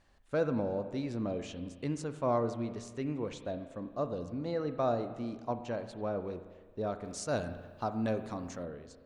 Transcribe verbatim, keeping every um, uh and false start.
Furthermore, these emotions, insofar as we distinguish them from others merely by the objects wherewith they are concerned, have no contraries.